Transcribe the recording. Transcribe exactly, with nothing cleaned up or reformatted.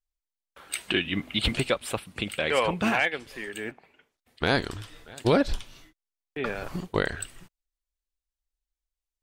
Dude, you you can pick up stuff in pink bags. Yo, come back. Magum's here, dude. Magum? What? Yeah. Where?